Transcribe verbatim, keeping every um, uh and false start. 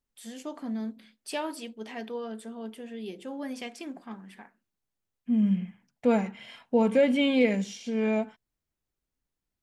只是说可能交集不太多了之后，就是也就问一下近况的事儿。嗯，对，我最近也是。